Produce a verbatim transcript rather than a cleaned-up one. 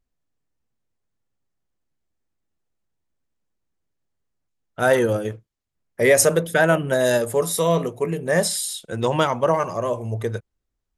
ايوه ايوه. هي سابت فعلا آه، فرصة لكل الناس ان هم يعبروا عن آرائهم وكده.